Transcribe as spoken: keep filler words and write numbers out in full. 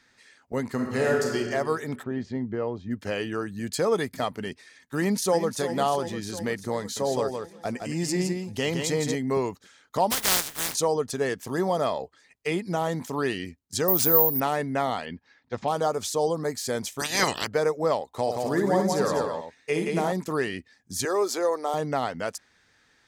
when compared to the ever-increasing bills you pay your utility company. Green Solar Green Technologies has made going solar, solar an, an easy, game-changing move. Call my guys at Green Solar today at three one zero, eight nine three, zero zero nine nine to find out if solar makes sense for you. I bet it will. Call three one zero, eight nine three, zero zero nine nine. That's